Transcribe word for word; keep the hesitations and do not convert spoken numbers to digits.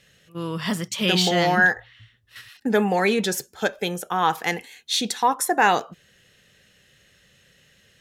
Ooh, hesitation. The more, the more you just put things off. And she talks about